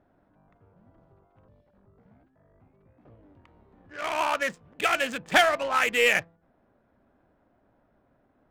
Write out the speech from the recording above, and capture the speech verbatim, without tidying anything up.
Oh, this gun is a terrible idea!